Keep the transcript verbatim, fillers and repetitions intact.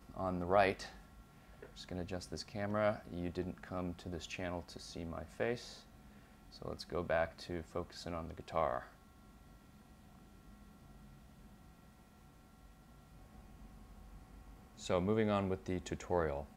on the right. I'm just going to adjust this camera. You didn't come to this channel to see my face, so let's go back to focusing on the guitar. So moving on with the tutorial.